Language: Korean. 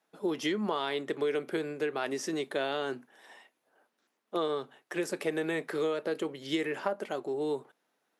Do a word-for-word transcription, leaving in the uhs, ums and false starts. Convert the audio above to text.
Would you mind 뭐 이런 표현들 많이 쓰니까 어 그래서 걔네는 그걸 갖다 좀 이해를 하더라고.